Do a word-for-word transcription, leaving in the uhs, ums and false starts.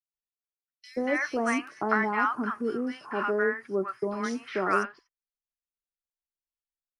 Their flanks are now completely covered with thorny shrubs.